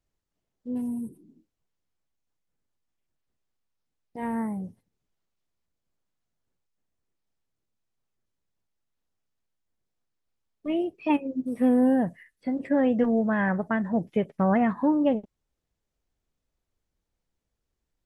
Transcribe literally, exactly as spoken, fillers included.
อืมใช่ไม่แพงเธอฉันเคยดูมาประมาณหกเจ็ดร้อยอะห้องใหญ่